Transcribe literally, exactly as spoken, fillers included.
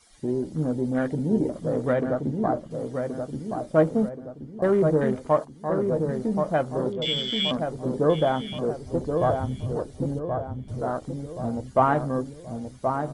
to, you know, the American media. They read about these plots. They read about these plots. So I think very, very hard. Very, very students have those. Students have to go back to those six lessons, what students about, on the five most, on the five.